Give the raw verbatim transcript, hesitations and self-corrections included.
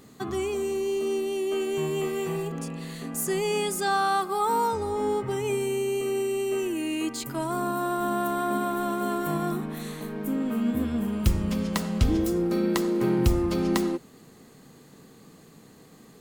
Сиза голубичка.